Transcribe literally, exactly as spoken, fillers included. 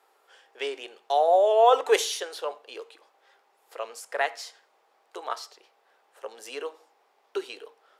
wherein all questions from E O Q, from scratch to mastery, from zero to hero,